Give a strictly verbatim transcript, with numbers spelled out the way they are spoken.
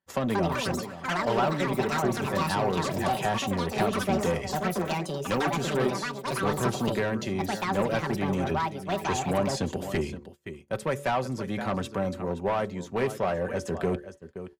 Funding options allow you to get approved within hours and have cash in your account within days. No interest rates, no personal guarantees, no equity needed, just one simple fee. That's why thousands of e-commerce brands worldwide use Wayflyer as their go-to.